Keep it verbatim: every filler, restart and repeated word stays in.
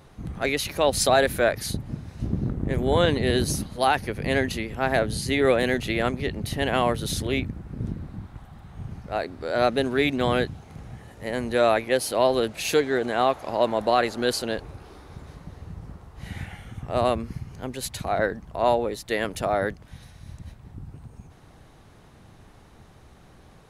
I guess you call side effects. And one is lack of energy. I have zero energy. I'm getting ten hours of sleep. I, I've been reading on it, and uh, I guess all the sugar and the alcohol in my body's missing it. Um, I'm just tired, always damn tired.